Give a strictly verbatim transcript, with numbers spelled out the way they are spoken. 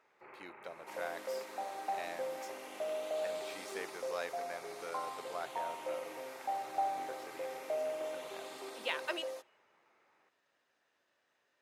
puked on the tracks, and and she saved his life, and then the, the blackout of New York City. Yeah, I mean...